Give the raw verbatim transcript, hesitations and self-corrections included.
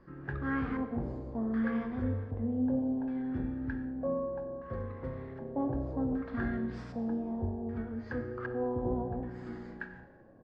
I had a silent dream that sometimes sails across